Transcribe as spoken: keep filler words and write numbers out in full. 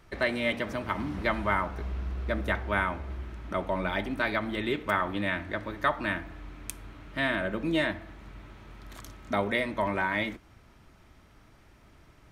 cái tai nghe trong sản phẩm găm vào, găm chặt vào, đầu còn lại chúng ta găm dây clip vào như nè, găm vào cái cốc nè ha, là đúng nha. Đầu đen còn lại